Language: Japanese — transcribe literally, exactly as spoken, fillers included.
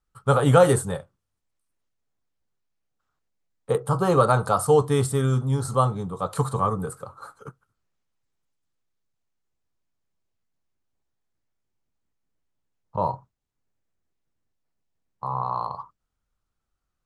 なんか意外ですね。え、例えばなんか想定しているニュース番組とか局とかあるんですか？はあ。ああ。